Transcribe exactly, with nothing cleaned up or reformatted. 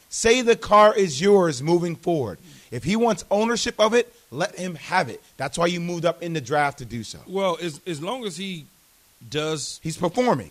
Say the car is yours moving forward. If he wants ownership of it, let him have it. That's why you moved up in the draft to do so. Well, as, as long as he does. He's performing.